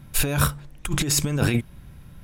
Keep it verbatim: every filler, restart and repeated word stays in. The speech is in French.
faire toutes les semaines régulièrement.